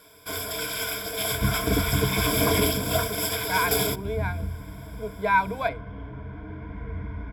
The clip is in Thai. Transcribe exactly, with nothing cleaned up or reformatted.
การดูหรือยังหยุดยาวด้วย